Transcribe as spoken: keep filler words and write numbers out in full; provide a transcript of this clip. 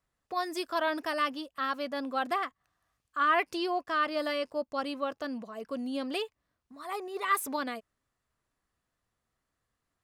पञ्जीकरणका लागि आवेदन गर्दा आरटिओ कार्यालयको परिवर्तन भएको नियमले मलाई निराश बनायो।